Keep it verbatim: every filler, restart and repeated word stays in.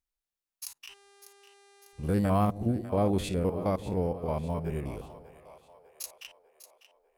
Mũthenya waku wa gũciarwo ũgakorwo wa mwambĩrĩrio.